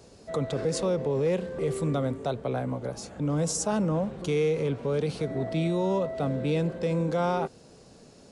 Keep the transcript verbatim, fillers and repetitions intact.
El contrapeso de poder es fundamental para la democracia. No es sano que el Poder Ejecutivo también tenga